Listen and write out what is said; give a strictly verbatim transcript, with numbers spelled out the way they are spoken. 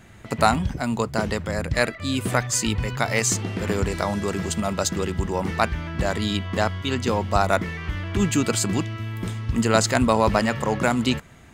Petang, anggota D P R R I fraksi P K S periode tahun dua ribu sembilan belas sampai dua ribu dua puluh empat dari Dapil Jawa Barat tujuh tersebut menjelaskan bahwa banyak program di